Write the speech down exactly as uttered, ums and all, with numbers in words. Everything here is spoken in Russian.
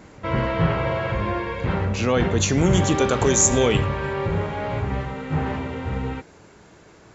джой почему никита такой злой